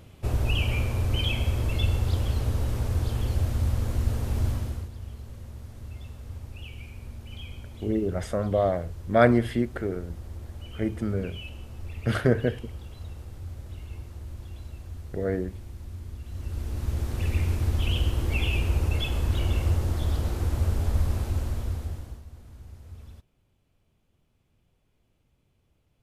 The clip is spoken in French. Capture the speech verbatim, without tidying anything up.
Oui, la samba, magnifique euh, rythme. Oui,